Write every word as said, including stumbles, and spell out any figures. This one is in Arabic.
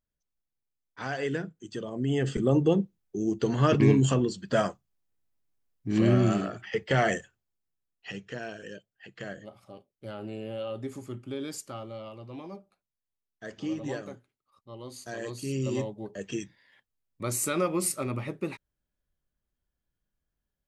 عائلة إجرامية في لندن، وتوم هاردي هو مم. المخلص بتاعه. مم. فحكاية حكاية حكاية. لا خ... يعني اضيفه في البلاي ليست على على ضمانك. على أكيد يا مان. ضمانتك، خلاص خلاص ده أكيد موجود. أكيد. بس انا بص، انا بحب